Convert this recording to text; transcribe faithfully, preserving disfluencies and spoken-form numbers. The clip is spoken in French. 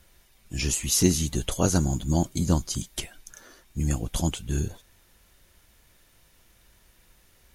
Je suis saisi de trois amendements identiques, numéros trente-deux,